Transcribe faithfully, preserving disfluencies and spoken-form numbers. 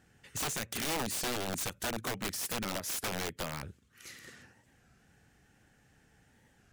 Et ça, ça crée aussi une certaine complexité dans leur système électoral.